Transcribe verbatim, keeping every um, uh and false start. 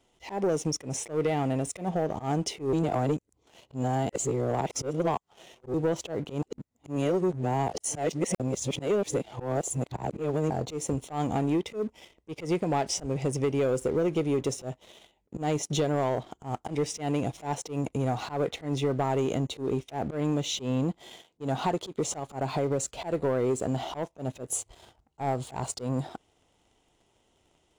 metabolism is going to slow down, and it's going to hold on to, you know, any nice your life with a lot. We will start gaining Jason Fung on YouTube, because you can watch some of his videos that really give you just a nice general uh, understanding of fasting, you know, how it turns your body into a fat-burning machine, you know, how to keep yourself out of high-risk categories, and the health benefits of fasting.